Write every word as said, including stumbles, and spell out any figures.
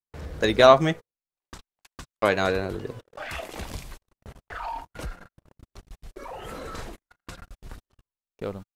Did he get off me? Right now I didn't have to do it. Killed him.